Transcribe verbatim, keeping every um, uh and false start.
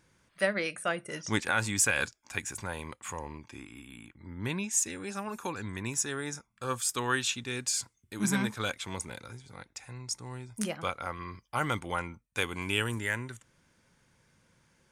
Very excited. Which, as you said, takes its name from the mini-series, I want to call it a mini-series of stories she did. It was mm-hmm. in the collection, wasn't it? I think it was like ten stories. Yeah. But um, I remember when they were nearing the end of